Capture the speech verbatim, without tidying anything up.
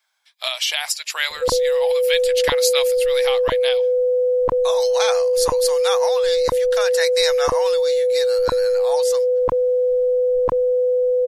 uh, Shasta trailers, you know, all the vintage kind of stuff that's really hot right now. Oh, wow. So so not only, if you contact them, not only will you get a, a, an awesome